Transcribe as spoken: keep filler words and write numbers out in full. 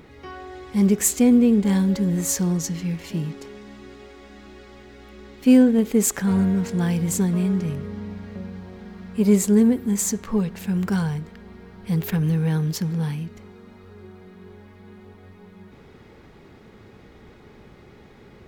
and extending down to the soles of your feet. Feel that this column of light is unending. It is limitless support from God and from the realms of light.